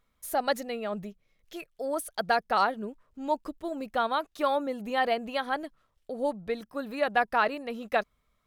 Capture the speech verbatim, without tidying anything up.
ਸਮਝ ਨਹੀਂ ਆਉਂਦੀ ਕੀ ਉਸ ਅਦਾਕਾਰ ਨੂੰ ਮੁੱਖ ਭੂਮਿਕਾਵਾਂ ਕਿਉਂ ਮਿਲਦੀਆਂ ਰਹਿੰਦੀਆਂ ਹਨ। ਉਹ ਬਿਲਕੁਲ ਵੀ ਅਦਾਕਾਰੀ ਨਹੀਂ ਕਰ